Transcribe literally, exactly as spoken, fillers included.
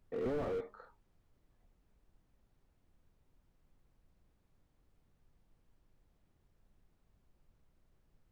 ايه رأيك؟